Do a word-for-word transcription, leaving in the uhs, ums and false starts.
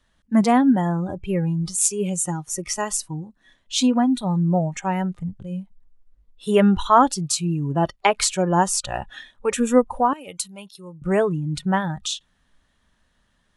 Madame Mel appearing to see herself successful, she went on more triumphantly. He imparted to you that extra luster which was required to make you a brilliant match.